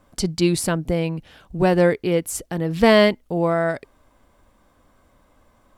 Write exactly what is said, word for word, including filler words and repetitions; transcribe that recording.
to do something, whether it's an event or